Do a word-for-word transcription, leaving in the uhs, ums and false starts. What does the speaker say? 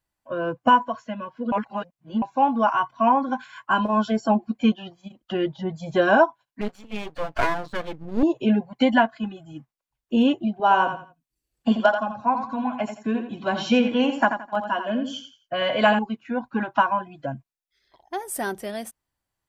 Euh, pas forcément pour l'enfant doit apprendre à manger son goûter de, de, de dix heures, le dîner donc à onze heures trente et le goûter de l'après-midi. Et il doit, il doit comprendre comment est-ce qu'il doit gérer sa boîte à lunch euh, et la nourriture que le parent lui donne. Ah, c'est intéressant.